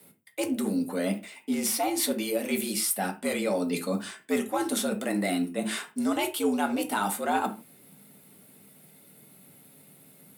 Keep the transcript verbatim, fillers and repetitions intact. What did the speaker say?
E dunque, il senso di rivista, periodico, per quanto sorprendente, non è che una metafora